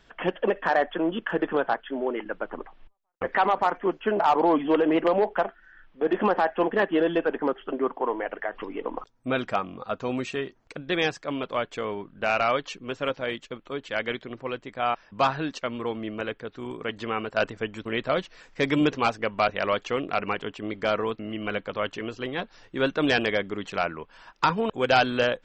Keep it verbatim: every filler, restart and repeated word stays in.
ከጥንካሬያችን እንጂ ከድክመታችን መሆን የለበትም ነው። ደካማ ፓርቲዎችን አብሮ ይዞ ለመሄድ መሞከር በድክመታቸው ምክንያት የበለጠ ድክመት ውስጥ እንዲወድቁ ነው የሚያደርጋቸው ብዬ ነው ማለት። መልካም አቶ ሙሼ ቅድም ያስቀመጧቸው ዳራዎች መሰረታዊ ጭብጦች የአገሪቱን ፖለቲካ ባህል ጨምሮ የሚመለከቱ ረጅም ዓመታት የፈጁት ሁኔታዎች ከግምት ማስገባት ያሏቸውን አድማጮች የሚጋሩት የሚመለከቷቸው ይመስለኛል። ይበልጥም ሊያነጋግሩ ይችላሉ። አሁን ወዳለ